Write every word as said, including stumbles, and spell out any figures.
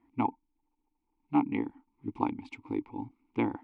"No, not near," replied Mister Claypole. "There."